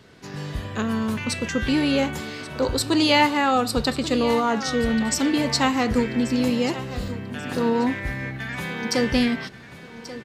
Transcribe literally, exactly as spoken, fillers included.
उसको छुट्टी हुई है तो उसको लिया है और सोचा कि चलो आज मौसम भी अच्छा है, धूप निकली हुई है तो चलते हैं।